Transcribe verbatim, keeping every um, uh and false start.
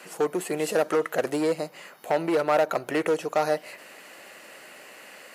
Photo signature upload कर दिए हैं। फॉर्म भी हमारा कंप्लीट हो चुका है।